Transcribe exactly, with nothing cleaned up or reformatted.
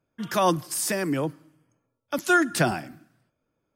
called Samuel a third time.